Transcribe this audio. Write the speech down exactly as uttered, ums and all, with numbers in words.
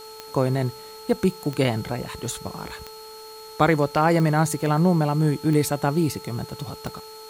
Koinen ja pikku G:n räjähdysvaara. Pari vuotta aiemmin Anssi Kelan Nummela myi yli sataviisikymmentätuhatta kappaletta.